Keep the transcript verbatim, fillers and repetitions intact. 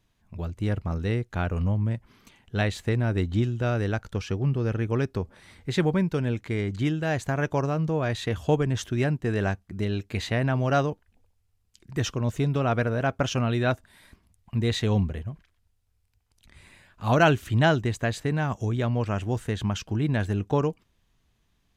Gualtier Maldé, Caro Nome, la escena de Gilda del acto segundo de Rigoletto, ese momento en el que Gilda está recordando a ese joven estudiante de la, del que se ha enamorado, desconociendo la verdadera personalidad de ese hombre, ¿no? Ahora, al final de esta escena, oíamos las voces masculinas del coro